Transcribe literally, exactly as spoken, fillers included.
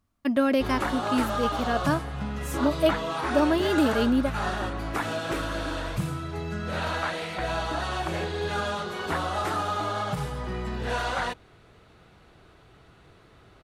डढेका cookies देखेर त म एकदमै धेरै निरा